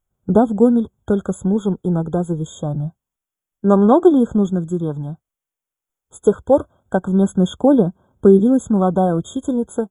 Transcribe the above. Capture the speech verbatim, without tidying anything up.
Да, в Гомель, только с мужем иногда за вещами. Но много ли их нужно в деревне? С тех пор, как в местной школе появилась молодая учительница